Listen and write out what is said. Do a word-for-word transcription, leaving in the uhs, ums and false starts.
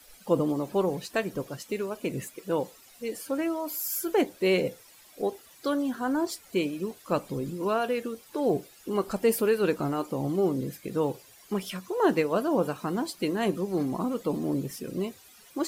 子供のフォローをしたりとかしてるわけですけど、で、それをすべて夫に話しているかと言われると、まあ家庭それぞれかなとは思うんですけど、まあひゃくまでわざわざ話してない部分もあると思うんですよね。もし